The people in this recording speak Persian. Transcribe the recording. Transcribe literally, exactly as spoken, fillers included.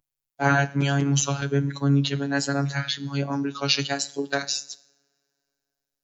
بعد میای مصاحبه میکنی که به نظرم تحریم‌های آمریکا شکست خورده است.